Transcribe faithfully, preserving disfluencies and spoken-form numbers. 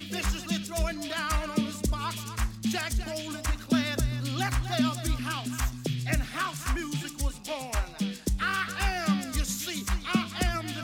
viciously throwing down on his box, Jack boldly declared, "Let there be house," and house music was born. I am, you see, I am the